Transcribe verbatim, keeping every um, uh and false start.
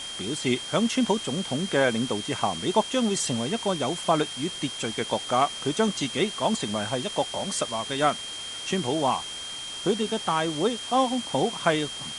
表示響川普總統嘅領導之下，美國將會成為一個有法律與秩序嘅國家。佢將自己講成為係一個講實話嘅人。川普話：佢哋嘅大會剛好係